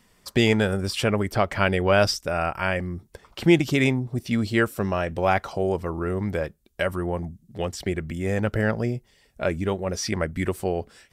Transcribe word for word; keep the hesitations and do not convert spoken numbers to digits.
Being on this channel, we talk Kanye West. Uh, I'm communicating with you here from my black hole of a room that everyone wants me to be in, apparently. Uh, you don't want to see my beautiful